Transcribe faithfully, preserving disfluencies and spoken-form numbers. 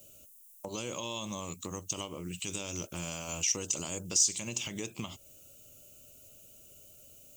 والله اه انا جربت العب قبل كده آه، شويه العاب، بس كانت حاجات